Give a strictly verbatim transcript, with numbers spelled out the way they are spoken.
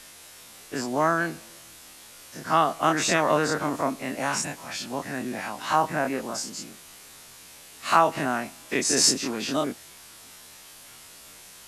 is learn to understand where others are coming from and ask that question. What can I do to help? How can I be a blessing to you? How can I fix this situation?